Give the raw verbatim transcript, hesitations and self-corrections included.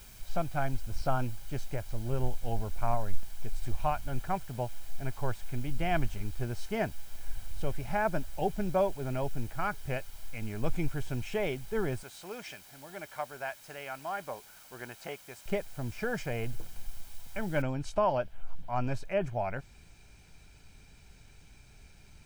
sometimes the sun just gets a little overpowering, gets too hot and uncomfortable, and of course it can be damaging to the skin. So if you have an open boat with an open cockpit and you're looking for some shade, there is a solution, and we're going to cover that today on my boat. We're going to take this kit from SureShade and we're going to install it on this Edgewater.